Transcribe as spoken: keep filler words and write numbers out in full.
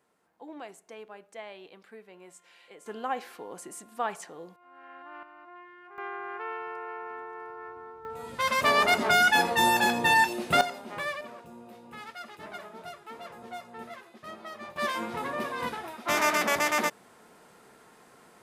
Almost day by day improving is it's a life force, it's vital.